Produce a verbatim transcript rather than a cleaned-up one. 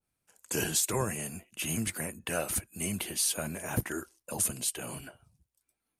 The historian James Grant Duff named his son after Elphinstone.